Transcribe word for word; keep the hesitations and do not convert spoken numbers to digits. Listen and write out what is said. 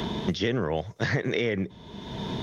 general, and, and